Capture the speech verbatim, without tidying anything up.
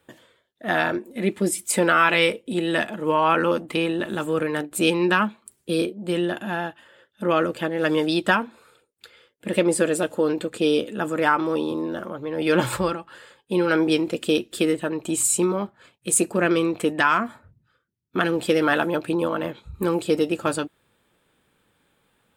eh, riposizionare il ruolo del lavoro in azienda e del eh, ruolo che ha nella mia vita, perché mi sono resa conto che lavoriamo in, o almeno io lavoro in un ambiente che chiede tantissimo e sicuramente dà, ma non chiede mai la mia opinione, non chiede di cosa